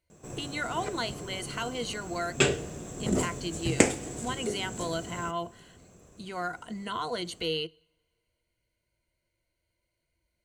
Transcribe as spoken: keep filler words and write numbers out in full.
In your own life, Liz, how has your work impacted you? One example of how your knowledge base